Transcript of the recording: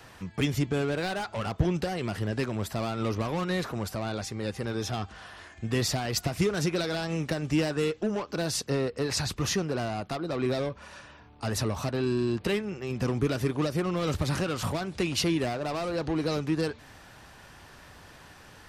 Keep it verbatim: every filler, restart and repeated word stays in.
Príncipe de Vergara, hora punta, imagínate cómo estaban los vagones, cómo estaban las inmediaciones de esa de esa estación, así que la gran cantidad de humo tras eh, esa explosión de la tablet ha obligado a desalojar el tren e interrumpir la circulación. Uno de los pasajeros, Juan Teixeira, ha grabado y ha publicado en Twitter